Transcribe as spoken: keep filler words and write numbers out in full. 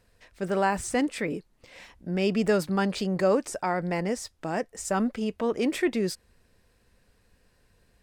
for the last century. Maybe those munching goats are a menace, but some people introduce